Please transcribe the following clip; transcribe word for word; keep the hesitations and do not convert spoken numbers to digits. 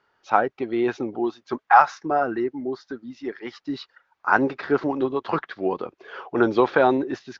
Zeit gewesen, wo sie zum ersten Mal erleben musste, wie sie richtig angegriffen und unterdrückt wurde. Und insofern ist es